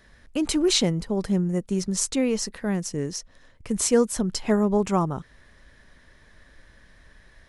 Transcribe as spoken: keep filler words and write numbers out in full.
Intuition told him that these mysterious occurrences concealed some terrible drama.